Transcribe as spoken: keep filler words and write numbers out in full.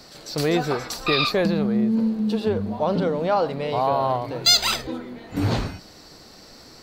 什么意思？点雀是什么意思？就是王者荣耀里面一个、哦、对。